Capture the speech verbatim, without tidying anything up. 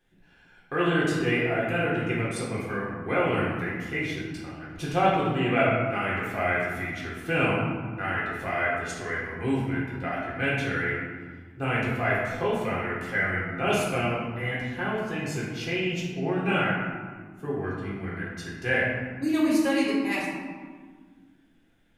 Earlier today, I got her to give up some of her well-earned vacation time to talk with me about nine to five, the feature film, nine to five, the story of a movement, the documentary, nine to five co-founder Karen Nussbaum, and how things have changed or not for working women today. You know, we studied the past